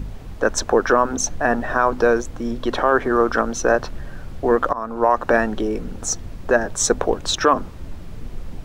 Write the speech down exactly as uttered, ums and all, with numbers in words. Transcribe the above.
that support drums, and how does the Guitar Hero drum set work on Rock Band games that supports drum.